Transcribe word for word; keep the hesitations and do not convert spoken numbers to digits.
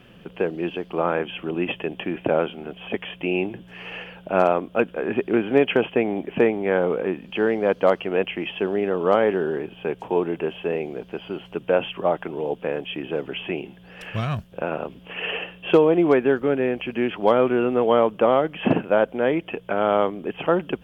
with their music lives, released in two thousand sixteen. Um, it was an interesting thing. Uh, during that documentary, Serena Ryder is uh, quoted as saying that this is the best rock and roll band she's ever seen. Wow. Um, so anyway, they're going to introduce Wilder Than the Wild Dogs that night. Um, it's hard to